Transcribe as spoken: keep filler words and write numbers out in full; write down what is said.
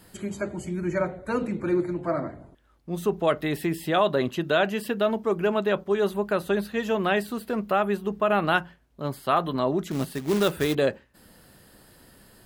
que a gente está conseguindo gerar tanto emprego aqui no Paraná. Um suporte essencial da entidade se dá no Programa de Apoio às Vocações Regionais Sustentáveis do Paraná, lançado na última segunda-feira.